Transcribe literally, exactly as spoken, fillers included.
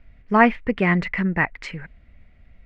Life began to come back to her.